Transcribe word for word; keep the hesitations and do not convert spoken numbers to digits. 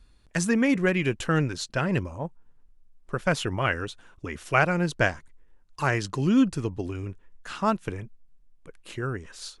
As they made ready to turn this dynamo, Professor Myers lay flat on his back, eyes glued to the balloon, confident but curious.